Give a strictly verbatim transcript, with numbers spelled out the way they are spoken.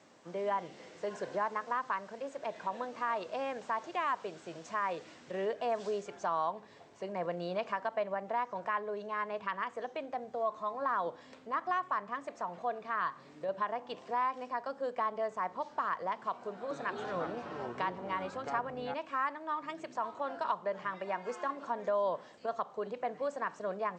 เดือนซึ่งสุดยอดนักล่าฝันคนที่สิบเอ็ดของเมืองไทยเอมสาธิดาปิ่นสินชัยหรือเอม วี สิบสองซึ่งในวันนี้นะคะก็เป็นวันแรกของการลุยงานในฐานะศิลปินเต็มตัวของเหล่านักล่าฝันทั้งสิบสองคนค่ะโดยภารกิจแรกนะคะก็คือการเดินสายพบปะและขอบคุณผู้สนับสนุนการทำงานในช่วงเช้าวันนี้นะคะน้องๆทั้งสิบสองคนก็ออกเดินทางไปยัง Wisdom Condo เพื่อขอบคุณที่เป็นผู้สนับสนุนอย่าง